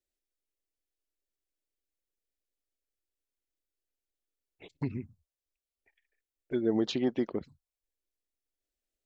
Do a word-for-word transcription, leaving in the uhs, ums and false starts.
Desde muy chiquiticos.